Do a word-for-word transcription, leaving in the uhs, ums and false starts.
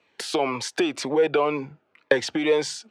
some states wey don experience